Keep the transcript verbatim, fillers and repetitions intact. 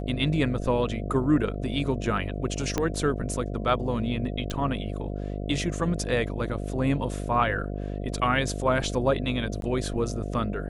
In Indian mythology, Garuda, the eagle giant, which destroyed serpents like the Babylonian Etana eagle, issued from its egg like a flame of fire. Its eyes flashed the lightning and its voice was the thunder.